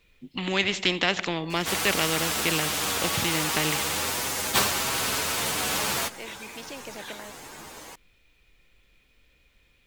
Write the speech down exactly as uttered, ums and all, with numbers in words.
muy distintas, como más aterradoras que las occidentales. Es difícil que saquen algo.